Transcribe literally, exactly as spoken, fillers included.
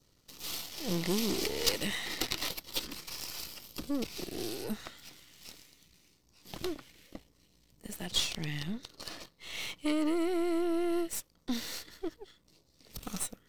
Good. Ooh. Is that shrimp? It is. Awesome.